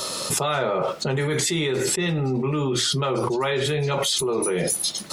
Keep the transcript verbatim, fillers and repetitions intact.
Fire, and you could see a thin blue smoke rising up slowly.